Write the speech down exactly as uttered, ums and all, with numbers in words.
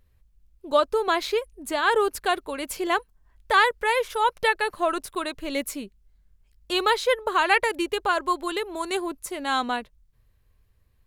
গত মাসে যা রোজগার করেছিলাম তার প্রায় সব টাকা খরচ করে ফেলেছি। এ মাসের ভাড়াটা দিতে পারবো বলে মনে হচ্ছে না আমার।